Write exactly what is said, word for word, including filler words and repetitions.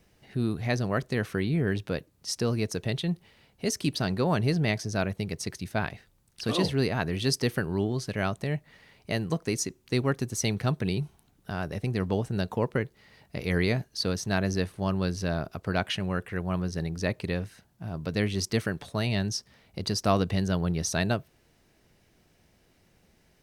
who hasn't worked there for years but still gets a pension, his keeps on going. His maxes out, I think, at sixty-five. So it's oh. just really odd. There's just different rules that are out there. And look, they they worked at the same company. Uh, I think they were both in the corporate area. So it's not as if one was a, a production worker, one was an executive. Uh, but there's just different plans. It just all depends on when you signed up.